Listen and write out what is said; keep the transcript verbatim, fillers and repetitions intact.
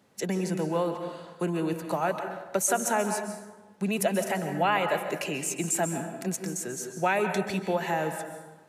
enemies of the world when we're with God. But sometimes we need to understand why that's the case in some instances. Why do people have